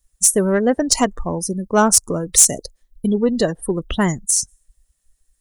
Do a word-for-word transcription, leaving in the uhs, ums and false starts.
as there were eleven tadpoles in a glass globe set in a window full of plants.